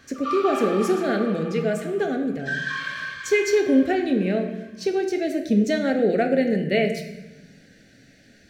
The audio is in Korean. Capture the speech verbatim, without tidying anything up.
듣고 가서 어디서 나는 먼지가 상당합니다. 칠칠공팔 님이요. 시골집에서 김장하러 오라 그랬는데